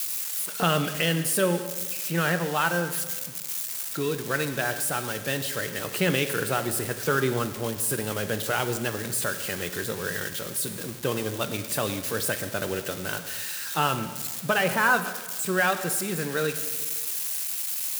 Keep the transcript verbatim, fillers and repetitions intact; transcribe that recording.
Um, and so, you know, I have a lot of good running backs on my bench right now. Cam Akers obviously had thirty-one points sitting on my bench, but I was never going to start Cam Akers over Aaron Jones. So don't even let me tell you for a second that I would have done that. Um, but I have, throughout the season, really